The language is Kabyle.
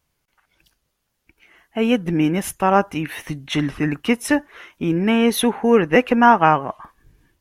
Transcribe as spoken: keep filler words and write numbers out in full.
Ay administratif teǧǧel telket, yenna-as ukured ad kem-aɣeɣ.